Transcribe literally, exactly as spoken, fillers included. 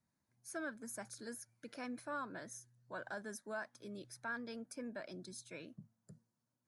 Some of the settlers became farmers, while others worked in the expanding timber industry.